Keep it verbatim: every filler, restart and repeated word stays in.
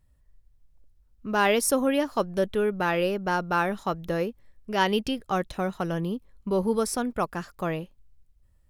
বাৰেচহৰীয়া শব্দটোৰ বাৰে বা বাৰ শব্দই গাণিতিক অৰ্থৰ সলনি বহুবচন প্ৰকাশ কৰে